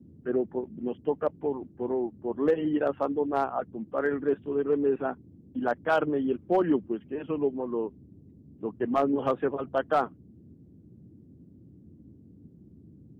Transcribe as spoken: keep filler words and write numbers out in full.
pero por, nos toca por, por, por ley ir a Sandoná a comprar el resto de remesa y la carne y el pollo, pues que eso es lo, lo, lo que más nos hace falta acá.